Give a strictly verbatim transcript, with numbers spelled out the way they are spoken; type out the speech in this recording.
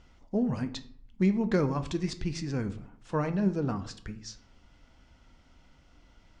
All right, we will go after this piece is over, for I know the last piece.